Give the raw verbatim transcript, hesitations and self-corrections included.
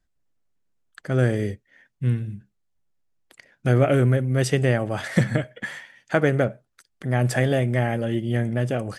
ก็เลยอืมเลยว่าเออไม่ไม่ใช่แนวว่ะถ้าเป็นแบบงานใช้แรงงานอะไรอย่างเงี้ยยังน่าจะโอเค